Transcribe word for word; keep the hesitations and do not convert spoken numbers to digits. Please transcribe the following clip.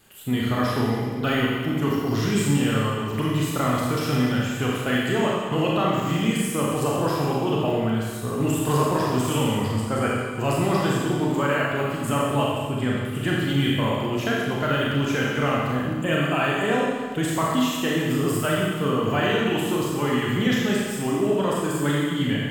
хорошо дает путевку в жизни, в других странах совершенно иначе все обстоит дело. Но вот там ввели с позапрошлого года, по-моему, или с, ну, с позапрошлого сезона, можно сказать, возможность, грубо говоря, платить зарплату студентам. Студенты не имеют права получать, но когда они получают грант эн ай эл, то есть фактически они сдают в аренду свою внешность, свой образ и свое имя.